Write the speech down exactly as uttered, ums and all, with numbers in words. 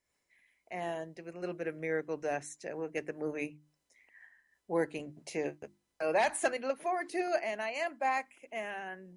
And with a little bit of miracle dust, uh, we'll get the movie working too. So that's something to look forward to. And I am back, and